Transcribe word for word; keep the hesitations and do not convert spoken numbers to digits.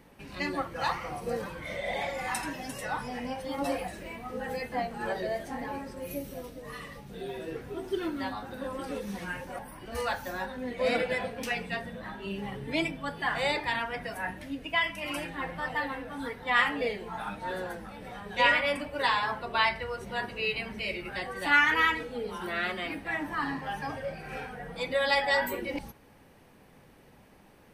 వీనికి పోతా ఏ ఖరాబ్ అవుతావా ఇంటికాడికి వెళ్ళి పడుకోతాం అనుకున్నా క్యాన్ లేదు క్యాన్ ఎందుకు రా ఒక బాటిల్ పోసుకుని వేడి ఉంటాయి స్నానానికి స్నానానికి ఎన్ని రోజులు అయితే పుట్టిన